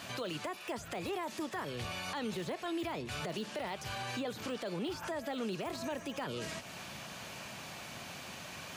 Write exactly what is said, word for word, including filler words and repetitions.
Actualitat castellera total, amb Josep Almirall, David Prats i els protagonistes de l'univers vertical.